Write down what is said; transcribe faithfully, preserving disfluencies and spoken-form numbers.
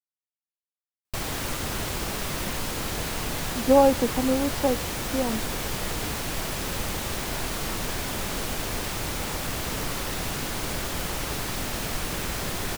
Джой, ты самый лучший ассистент.